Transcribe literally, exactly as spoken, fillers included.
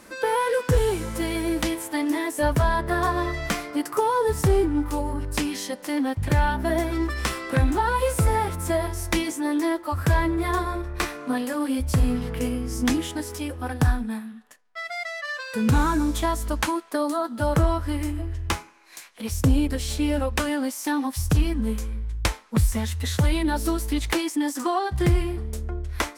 Де любити відстань не завада, відколи взимку тішитиме травень, приймає серце спізнене кохання, малює тільки з ніжності орнамент. Туманом часто кутало дороги, рясні дощі робилися, мов стіни. Усе ж пішли назустріч крізь незгоди,